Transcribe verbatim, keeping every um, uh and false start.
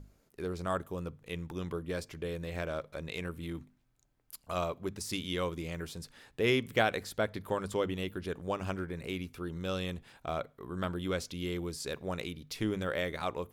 there was an article in the in Bloomberg yesterday, and they had a an interview uh, with the C E O of the Andersons. They've got expected corn and soybean acreage at one hundred eighty-three million. Uh, remember, U S D A was at one eighty-two in their ag outlook